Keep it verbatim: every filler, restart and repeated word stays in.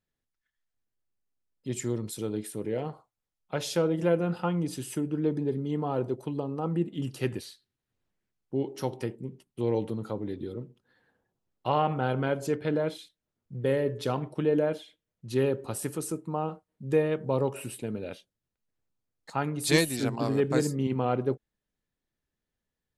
Geçiyorum sıradaki soruya. Aşağıdakilerden hangisi sürdürülebilir mimaride kullanılan bir ilkedir? Bu çok teknik, zor olduğunu kabul ediyorum. A. Mermer cepheler, B. Cam kuleler, C. Pasif ısıtma, D. Barok süslemeler. Hangisi C diyeceğim abi. sürdürülebilir Pas- mimaride